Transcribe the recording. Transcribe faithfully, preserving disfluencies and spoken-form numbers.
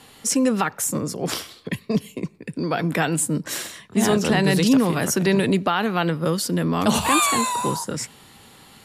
bisschen gewachsen so in meinem Ganzen. Wie ja, so ein so kleiner ein Dino, weißt du, den du in die Badewanne wirfst und der morgens oh. ganz, ganz groß ist.